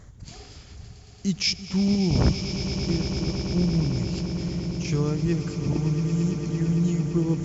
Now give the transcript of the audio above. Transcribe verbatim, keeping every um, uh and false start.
И что? Это умный человек, но у них было